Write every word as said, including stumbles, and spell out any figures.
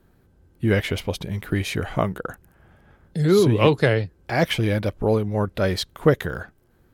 you actually are supposed to increase your hunger. Ooh, so you okay. actually end up rolling more dice quicker